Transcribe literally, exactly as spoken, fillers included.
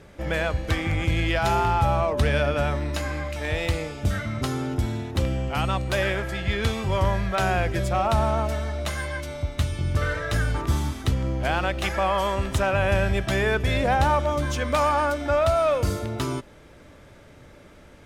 Maybe our rhythm came, and I play for you on my guitar, and I keep on telling you, baby, I want you more. No,